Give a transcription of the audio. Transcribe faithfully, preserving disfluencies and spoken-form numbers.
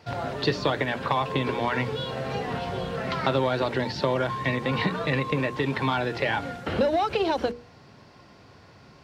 just so I can have coffee in the morning. Otherwise, I'll drink soda, anything, anything that didn't come out of the tap. Milwaukee Health